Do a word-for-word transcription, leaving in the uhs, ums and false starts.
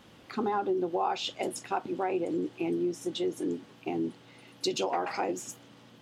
come out in the wash as copyright and, and usages and, and digital archives